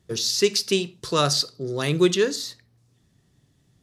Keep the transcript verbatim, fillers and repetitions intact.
There's sixty plus languages.